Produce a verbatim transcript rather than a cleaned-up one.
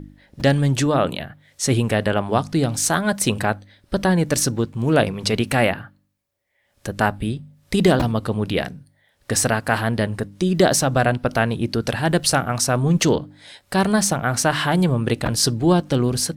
dan menjualnya, sehingga dalam waktu yang sangat singkat, petani tersebut mulai menjadi kaya. Tetapi, tidak lama kemudian, keserakahan dan ketidaksabaran petani itu terhadap sang angsa muncul, karena sang angsa hanya memberikan sebuah telur